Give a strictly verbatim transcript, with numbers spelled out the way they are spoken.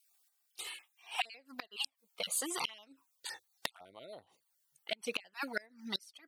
Hey everybody, this is Em. I'm R. And together we're Mister